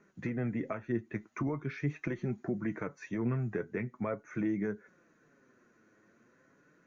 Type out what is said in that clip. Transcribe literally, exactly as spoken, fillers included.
dienen die architekturgeschichtlichen Publikationen der Denkmalpflege